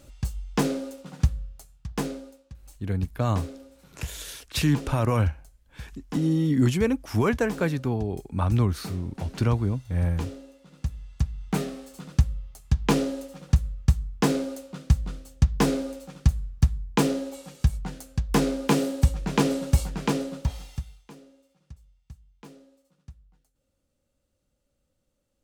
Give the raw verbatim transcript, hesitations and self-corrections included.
이러니까 칠, 팔월 이 요즘에는 구월 달까지도 맘 놓을 수 없더라고요. 예.